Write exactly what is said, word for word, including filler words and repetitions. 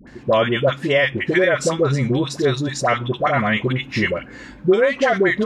do Audio da FIEP, Federação das Indústrias do Estado do Paraná, em Curitiba. Durante a abertura